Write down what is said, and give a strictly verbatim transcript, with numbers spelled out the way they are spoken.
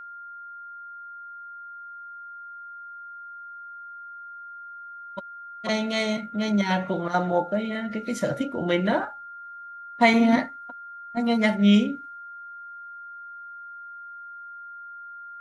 nghe nghe nghe nhạc cũng là một cái cái cái sở thích của mình đó. Hay á. Hay nghe nhạc gì?